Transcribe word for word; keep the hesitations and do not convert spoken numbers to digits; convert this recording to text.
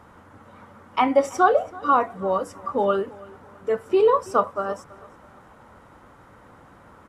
And the solid part was called the philosophers.